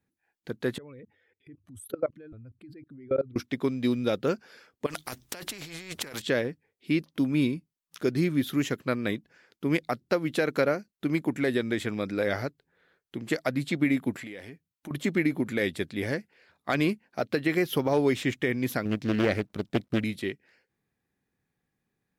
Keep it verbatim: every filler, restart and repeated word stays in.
तर त्याच्यामुळे हे पुस्तक आपल्याला नक्कीच एक वेगळा दृष्टिकोन देऊन जातं. पण आत्ताची ही जी चर्चा आहे ही तुम्ही कधीही विसरू शकणार नाहीत. तुम्ही आत्ता विचार करा, तुम्ही कुठल्या जनरेशनमधले आहात, तुमची आधीची पिढी कुठली आहे, पुढची पिढी कुठल्या ह्याच्यातली आहे, आणि आता जे काही स्वभाव वैशिष्ट्य यांनी सांगितलेली आहेत प्रत्येक पिढीचे,